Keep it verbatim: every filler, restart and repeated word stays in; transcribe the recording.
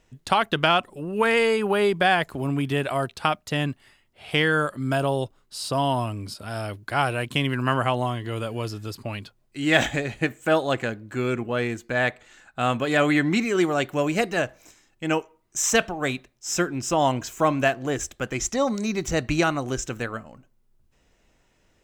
talked about way, way back when we did our top ten hair metal songs. Uh, God, I can't even remember how long ago that was at this point. Yeah, it felt like a good ways back. Um, but yeah, we immediately were like, well, we had to, you know, separate certain songs from that list, but they still needed to be on a list of their own.